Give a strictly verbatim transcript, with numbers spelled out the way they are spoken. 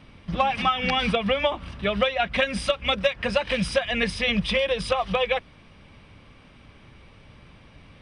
Black man wants a rumour. You're right, I can suck my dick because I can sit in the same chair, it's that big. I